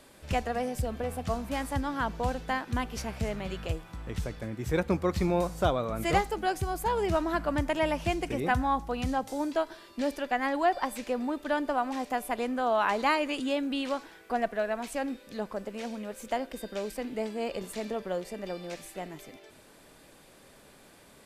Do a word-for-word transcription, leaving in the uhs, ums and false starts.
que a través de su empresa Confianza nos aporta maquillaje de Mary Kay. Exactamente. Y será hasta un próximo sábado, Anto. Será hasta un próximo sábado y vamos a comentarle a la gente ¿Sí? que estamos poniendo a punto nuestro canal web, así que muy pronto vamos a estar saliendo al aire y en vivo con la programación, los contenidos universitarios que se producen desde el Centro de Producción de la Universidad Nacional.